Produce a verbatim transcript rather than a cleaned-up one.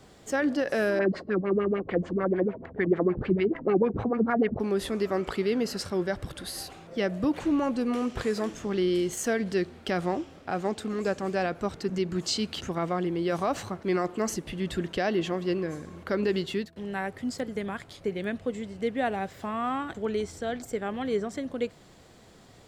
Soldes, heu, c'est vraiment quasiment la même que les ventes privées. On reprendra les promotions des ventes privées, mais ce sera ouvert pour tous. Il y a beaucoup moins de monde présent pour les soldes qu'avant. Avant, tout le monde attendait à la porte des boutiques pour avoir les meilleures offres. Mais maintenant, c'est plus du tout le cas. Les gens viennent euh, comme d'habitude. On n'a qu'une seule démarque. C'est les mêmes produits du début à la fin. Pour les soldes, c'est vraiment les anciennes collections.